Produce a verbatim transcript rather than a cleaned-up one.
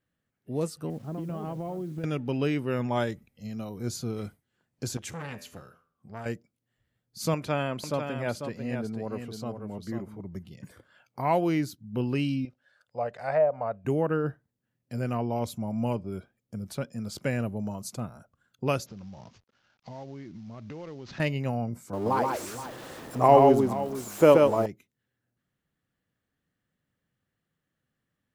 What's going? I don't you know. know I've always been a believer in like you know it's a it's a transfer. Like sometimes, sometimes something has something to end has in to order end for something more beautiful something. to begin. I always believe like I had my daughter, and then I lost my mother in the t- in the span of a month's time, less than a month. Always, my daughter was hanging on for life, life. and I always, always felt, felt like.